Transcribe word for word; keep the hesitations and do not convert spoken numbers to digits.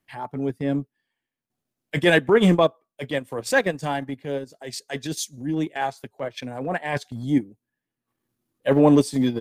happen with him. Again, I bring him up again for a second time because I, I just really asked the question, and I want to ask you, everyone listening to